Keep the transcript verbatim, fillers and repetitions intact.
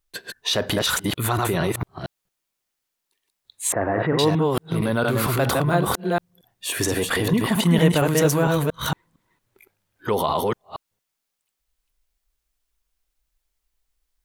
Chapitre vingt et un. Ça va, Jérôme? Les ménages ne font pas trop mal. Je vous avais prévenu qu'on finirait par vous avoir. Laura Roll.